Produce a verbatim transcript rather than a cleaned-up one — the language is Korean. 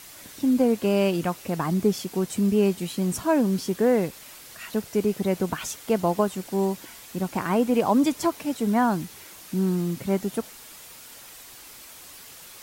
힘들게 이렇게 만드시고 준비해 주신 설 음식을 가족들이 그래도 맛있게 먹어주고 이렇게 아이들이 엄지척 해주면 음 그래도 좀